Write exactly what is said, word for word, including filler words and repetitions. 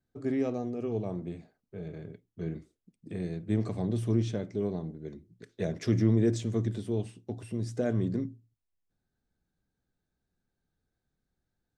gri alanları olan bir e, bölüm. E, benim kafamda soru işaretleri olan bir bölüm. Yani çocuğum iletişim fakültesi olsun, okusun ister miydim?